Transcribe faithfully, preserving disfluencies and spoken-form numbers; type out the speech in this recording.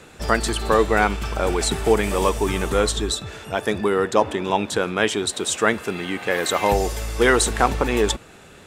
Apprentice program, uh, we're supporting the local universities. I think we're adopting long-term measures to strengthen the U K as a whole. We're as a company is